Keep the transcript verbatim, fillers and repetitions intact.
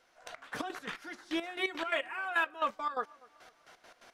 Country Christianity right out of that motherfucker.